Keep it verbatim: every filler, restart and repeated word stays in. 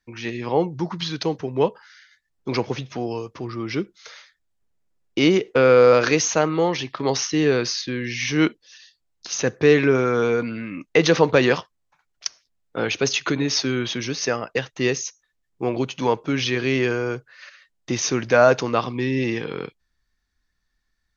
Donc j'ai vraiment beaucoup plus de temps pour moi. Donc j'en profite pour, euh, pour jouer au jeu. Et euh, récemment, j'ai commencé euh, ce jeu qui s'appelle euh, Age of Empire. Euh, je sais pas si tu connais ce, ce jeu, c'est un R T S où en gros tu dois un peu gérer euh, tes soldats, ton armée, et, euh,